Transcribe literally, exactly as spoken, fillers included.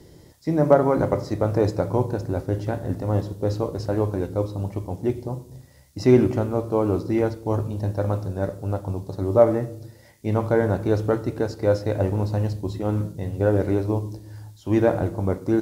Sin embargo, la participante destacó que hasta la fecha el tema de su peso es algo que le causa mucho conflicto y sigue luchando todos los días por intentar mantener una conducta saludable y no caer en aquellas prácticas que hace algunos años pusieron en grave riesgo su vida al convertirse